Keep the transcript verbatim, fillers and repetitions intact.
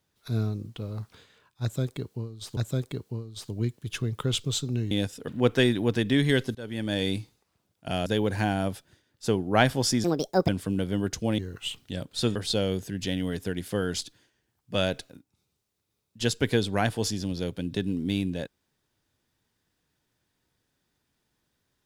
and uh, I think it was I think it was the week between Christmas and New Year. What they what they do here at the W M A, uh, they would have so rifle season would be open from November twentieth. Years. Yep. So or so through January thirty-first, but just because rifle season was open didn't mean that